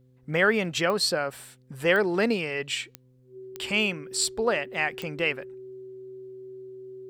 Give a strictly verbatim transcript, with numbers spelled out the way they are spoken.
Mary and Joseph, their lineage came split at King David.